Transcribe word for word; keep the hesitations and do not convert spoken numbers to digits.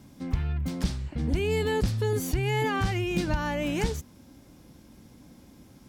Livet pulserar i varje